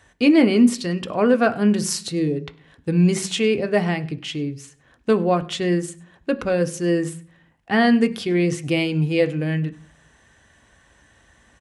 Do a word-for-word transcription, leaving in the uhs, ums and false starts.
In an instant, Oliver understood the mystery of the handkerchiefs, the watches, the purses, and the curious game he had learned.